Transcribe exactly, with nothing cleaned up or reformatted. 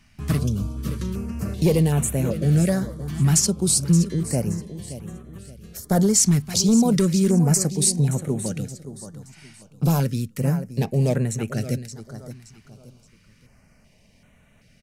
První. jedenáctého února masopustní úterý. Vpadli jsme přímo do víru masopustního průvodu. Vál vítr, na únor nezvykle teplý.